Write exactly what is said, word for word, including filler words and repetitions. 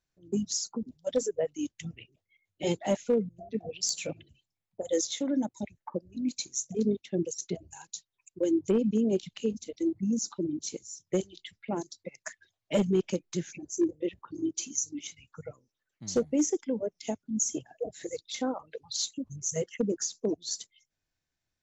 leave school, what is it that they're doing? And I feel very, very strongly that as children are part of communities, they need to understand that when they're being educated in these communities, they need to plant back and make a difference in the very communities in which they grow. Mm-hmm. So basically what happens here, if the child or students are actually exposed